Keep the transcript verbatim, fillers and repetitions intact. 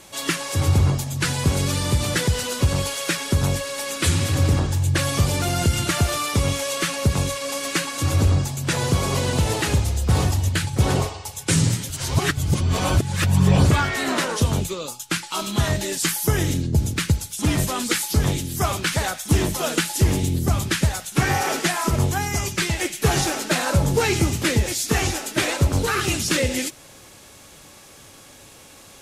Our mind is free. Free from the street, from captivity, from captivity. It doesn't matter where you've been. It doesn't matter where you've been.